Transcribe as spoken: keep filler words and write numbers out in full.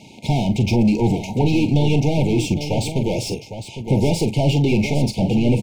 Time to join the over twenty-eight million drivers who trust Progressive. Progressive Casualty Insurance Company and